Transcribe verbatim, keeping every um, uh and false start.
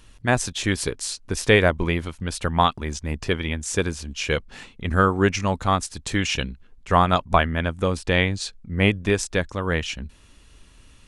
Massachusetts, the state, I believe, of Mister Motley's nativity and citizenship, in her original constitution, drawn up by men of those days, made this declaration: